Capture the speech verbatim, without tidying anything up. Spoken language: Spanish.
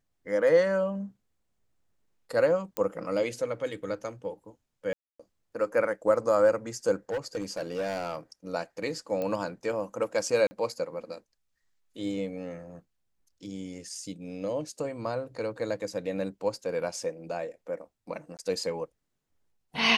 Creo, creo, porque no la he visto en la película tampoco, pero creo que recuerdo haber visto el póster y salía la actriz con unos anteojos, creo que así era el póster, ¿verdad? Y, mm, y si no estoy mal, creo que la que salía en el póster era Zendaya, pero bueno, no estoy seguro.